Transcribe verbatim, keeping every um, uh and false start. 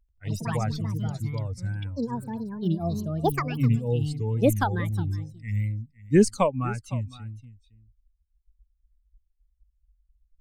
Are you still watching YouTube all the time? Any old story. Any old story. This caught my attention. And this caught my attention.